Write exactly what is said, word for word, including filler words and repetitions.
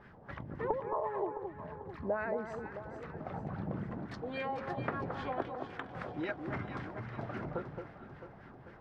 Nice. Yep.